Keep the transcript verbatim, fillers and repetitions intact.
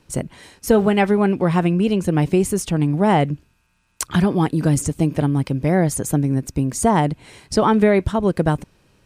So when everyone, we're having meetings and my face is turning red, I don't want you guys to think that I'm like embarrassed at something that's being said. So I'm very public about